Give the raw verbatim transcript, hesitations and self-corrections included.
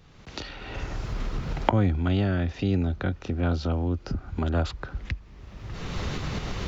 ой моя афина как тебя зовут малявка